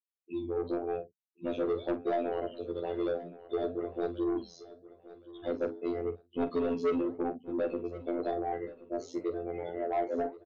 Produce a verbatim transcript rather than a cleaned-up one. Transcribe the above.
الموضوع نشر الحب يعني ورا الطفل العائلة بيعبر عن الدروس. حسب يعني ممكن أنزل لكم لكن بنعتمد على العجل بس كده أنا معايا العجلة